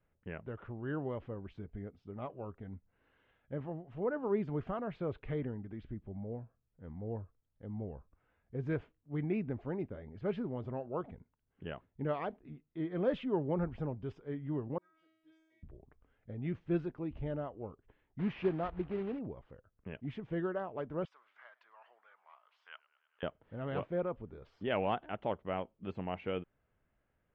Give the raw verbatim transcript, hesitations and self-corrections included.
Yeah. They're career welfare recipients. They're not working. And for, for whatever reason, we find ourselves catering to these people more and more and more, as if we need them for anything, especially the ones that aren't working. Yeah. You know, I, unless you are one hundred percent on dis, you are one hundred percent disabled and you physically cannot work, you should not be getting any welfare. Yeah. You should figure it out like the rest of us have had to our whole damn lives. Yeah. Yeah. And I mean, well, I'm fed up with this. Yeah, well, I, I talked about this on my show.